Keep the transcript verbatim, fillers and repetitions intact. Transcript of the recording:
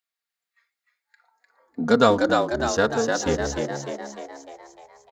Гадалка, десятая серия.